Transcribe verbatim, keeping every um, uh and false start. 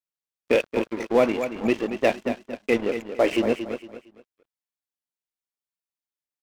que els usuaris més enllà d'aquelles pàgines